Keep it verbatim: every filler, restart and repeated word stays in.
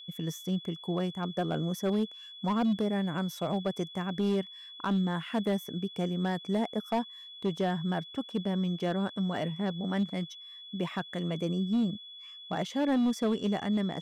فلسطين في الكويت عبد الله الموسوي، معبرا عن صعوبة التعبير عما حدث بكلمات لائقة تجاه ما ارتكب من جرائم وإرهاب ممنهج بحق المدنيين. وأشار الموسوي إلى أن ما